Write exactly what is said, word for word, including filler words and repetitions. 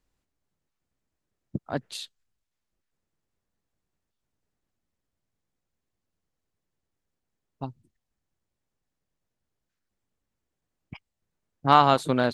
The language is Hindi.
अच्छा। हाँ हाँ हाँ, सुना है।